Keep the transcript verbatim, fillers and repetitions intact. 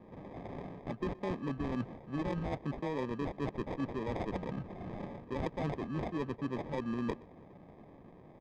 At this point, Lagoon, we don't have control over this district's future rest of them. So I find that you see other people's hard limits.